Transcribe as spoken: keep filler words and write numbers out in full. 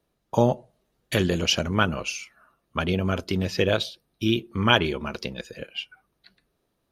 O el de los hermanos Marino Martínez Heras y Mario Martínez Heras.